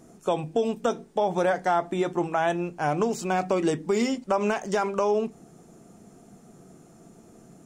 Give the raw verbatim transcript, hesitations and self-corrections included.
កំពុងទឹកប៉ុស្តិ៍វរៈការពារព្រំដែនអនុស្នាតូចលេខពីរដំណាក់យ៉ាំដូង